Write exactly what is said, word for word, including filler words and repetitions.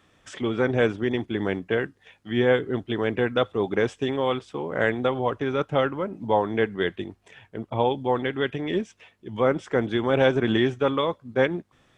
exclusion has been implemented. We have implemented the progress thing also. And the, what is the third one? Bounded waiting. And how bounded waiting is, once consumer has released the lock, then